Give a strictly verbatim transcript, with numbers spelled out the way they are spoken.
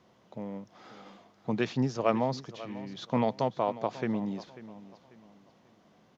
qu'on qu'on définisse vraiment ce que tu, ce qu'on entend par, par féminisme.